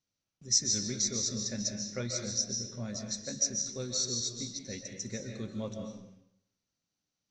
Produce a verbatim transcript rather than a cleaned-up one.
This is a resource-intensive process that requires expensive closed-source speech data to get a good model.